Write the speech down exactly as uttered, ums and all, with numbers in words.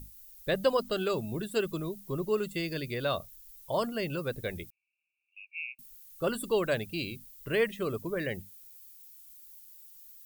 పెద్ద మొత్తంలో ముడిసరుకును కొనుగోలు చేయగలిగేలా ఆన్లైన్లో వెతకండి. కలుసుకోవడానికి ట్రేడ్ షోలకు వెళ్ళండి.